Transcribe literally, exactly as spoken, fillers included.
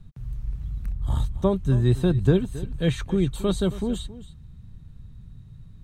Xeṭṭant di taddart acku yeṭṭef-as afus